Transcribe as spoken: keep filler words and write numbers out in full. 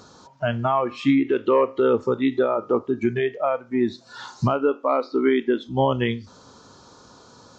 And now she, the daughter Farida, Doctor Junaid Arbi's mother, passed away this morning.